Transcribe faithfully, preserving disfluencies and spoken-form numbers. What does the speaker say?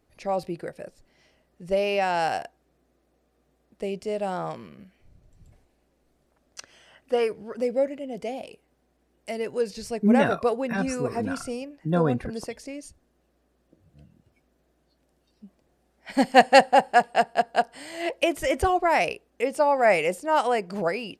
Charles B. Griffith. They uh, they did um. They they wrote it in a day, and it was just like whatever. No, but when you have not. you seen no the one interest. from the sixties? it's it's all right. It's all right. It's not like great.